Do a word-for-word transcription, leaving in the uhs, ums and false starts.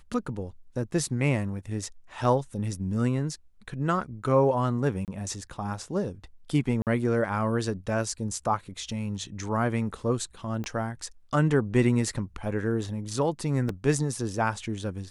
inexplicable that this man with his health and his millions could not go on living as his class lived, keeping regular hours at desk and stock exchange, driving close contracts, underbidding his competitors, and exulting in the business disasters of his